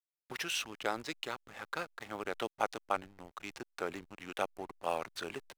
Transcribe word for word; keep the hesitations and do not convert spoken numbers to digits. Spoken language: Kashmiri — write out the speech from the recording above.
بہٕ چھُس سونٛچان زِ کیٛاہ بہٕ ہٮ۪کا کینٛہو رٮ۪تو پتہٕ پنٕنۍ نوکری تہٕ تعلیٖم ہُنٛد یوٗتاہ بوٚڑ بار ژٲلِتھ۔